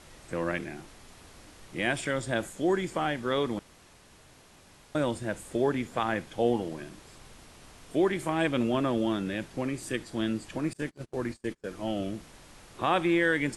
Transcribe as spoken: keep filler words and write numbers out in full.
Feel right now. The Astros have forty-five road wins. The Royals have forty-five total wins. forty-five and one oh one. They have twenty-six wins, twenty-six and forty-six at home. Javier against